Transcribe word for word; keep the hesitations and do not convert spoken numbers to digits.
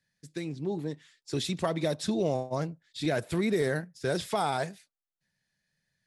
things moving. So she probably got two on. She got three there. So that's five.